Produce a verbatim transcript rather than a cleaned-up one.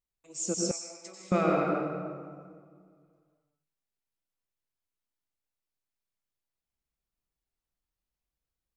Nossa, eu sou muito fã.